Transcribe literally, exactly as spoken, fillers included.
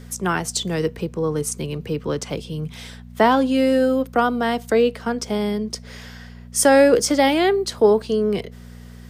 It's nice to know that people are listening and people are taking value from my free content. So today I'm talking